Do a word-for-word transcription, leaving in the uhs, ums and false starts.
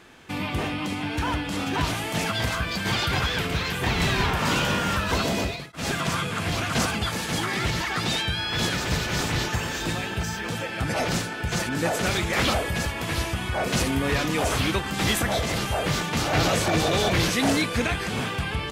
烈なる刃、人間の闇を鋭く切り裂き、正す者をみじんに砕く。